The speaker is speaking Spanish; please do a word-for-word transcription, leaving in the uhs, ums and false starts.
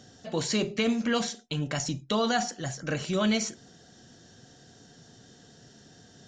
Posee templos en casi todas las regiones